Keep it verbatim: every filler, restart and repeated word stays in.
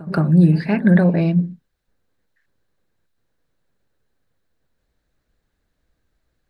Còn gì khác nữa đâu em.